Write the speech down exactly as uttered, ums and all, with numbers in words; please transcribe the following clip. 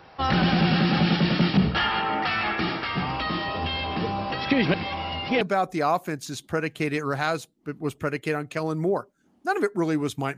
Excuse me. About the offense is predicated or has was predicated on Kellen Moore. None of it really was my